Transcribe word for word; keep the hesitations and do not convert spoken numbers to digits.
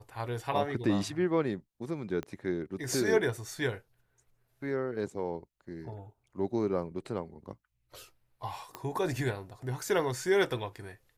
다른 아, 그때 사람이구나. 이십일 번이 무슨 문제였지? 그 이게 루트 수열이었어, 수열. 수열에서 그 어. 로그랑 루트 나온 건가? 아, 그거까지 기억이 안 난다. 근데 확실한 건 수열이었던 것 같긴 해.